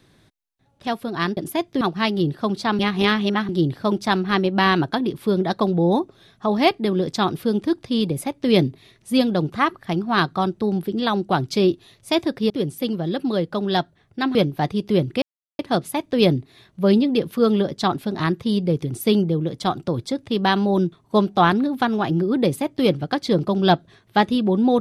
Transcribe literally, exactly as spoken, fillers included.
Theo phương án nhận xét tuyển học hai nghìn không trăm hai mươi hai - hai nghìn không trăm hai mươi ba mà các địa phương đã công bố, hầu hết đều lựa chọn phương thức thi để xét tuyển. Riêng Đồng Tháp, Khánh Hòa, Kon Tum, Vĩnh Long, Quảng Trị sẽ thực hiện tuyển sinh vào lớp mười công lập, năm tuyển và thi tuyển kết hợp xét tuyển. Với những địa phương lựa chọn phương án thi để tuyển sinh đều lựa chọn tổ chức thi ba môn gồm toán, ngữ văn, ngoại ngữ để xét tuyển vào các trường công lập và thi bốn môn